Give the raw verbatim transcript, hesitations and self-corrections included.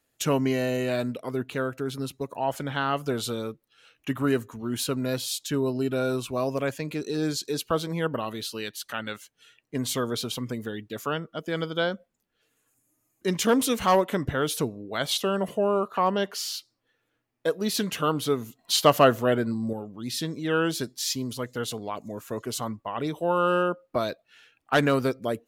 Tomie and other characters in this book often have. There's a degree of gruesomeness to Alita as well that I think is is present here, but obviously it's kind of in service of something very different at the end of the day. In terms of how it compares to Western horror comics, at least in terms of stuff I've read in more recent years, it seems like there's a lot more focus on body horror, but I know that like